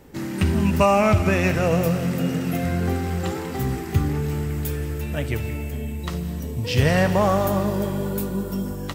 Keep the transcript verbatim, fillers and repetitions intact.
Barbados. Thank you. Jam on